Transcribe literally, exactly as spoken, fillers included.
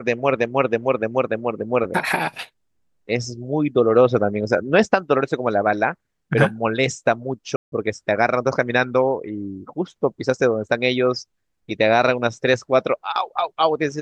muerde, muerde, muerde, muerde, muerde, muerde. Ajá. Es muy doloroso también. O sea, no es tan doloroso como la bala, pero Ajá. molesta mucho porque si te agarran, estás caminando y justo pisaste donde están ellos y te agarran unas tres, cuatro, au, au, au, tienes